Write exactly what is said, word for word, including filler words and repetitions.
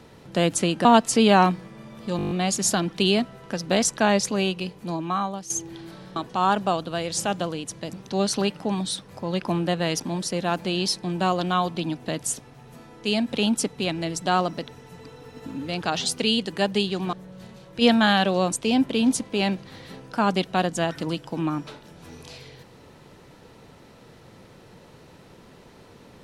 teicīgā vācijā, jo mēs esam tie, kas bezskaislīgi no malas pārbauda, vai ir sadalīts pēc tos likumus, ko likumdevējs mums ir radījis, un dala naudiņu pēc tiem principiem, nevis dala, bet vienkārši strīda gadījumā piemēro tiem principiem, kādi ir paredzēti likumā.